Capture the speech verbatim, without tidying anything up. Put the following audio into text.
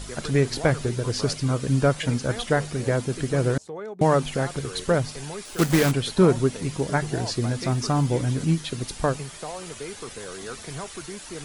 to be expected that a system of inductions abstractly gathered together, more abstractly expressed, would be understood with equal accuracy in its ensemble and in each of its parts.